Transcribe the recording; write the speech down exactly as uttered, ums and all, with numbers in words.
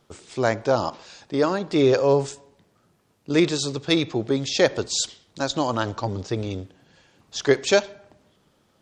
flagged up. The idea of leaders of the people being shepherds. That's not an uncommon thing in Scripture.